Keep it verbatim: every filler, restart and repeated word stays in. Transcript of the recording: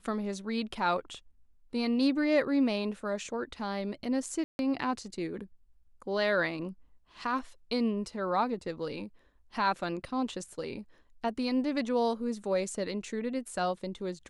from his reed couch, the inebriate remained for a short time in a sitting attitude, glaring, half interrogatively, half unconsciously, at the individual whose voice had intruded itself into his